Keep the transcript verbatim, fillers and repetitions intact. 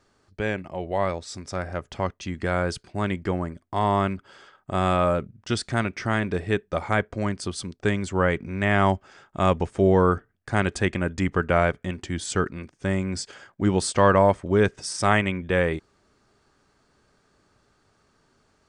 Been a while since I have talked to you guys, plenty going on. Uh, just kind of trying to hit the high points of some things right now uh, before kind of taking a deeper dive into certain things. We will start off with signing day.